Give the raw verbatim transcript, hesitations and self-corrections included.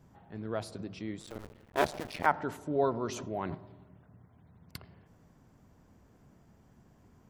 and the rest of the Jews. So Esther chapter four, verse one.